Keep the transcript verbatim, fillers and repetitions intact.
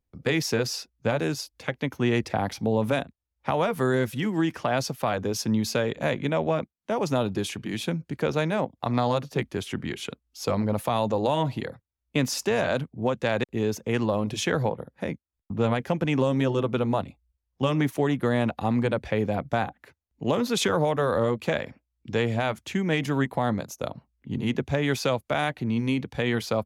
basis, that is technically a taxable event. However, if you reclassify this and you say, hey, you know what? That was not a distribution because I know I'm not allowed to take distribution. So I'm going to follow the law here. Instead, what that is a loan to shareholder. Hey, my company loaned me a little bit of money. Loan me forty grand. I'm going to pay that back. Loans to shareholder are okay. They have two major requirements though. You need to pay yourself back and you need to pay yourself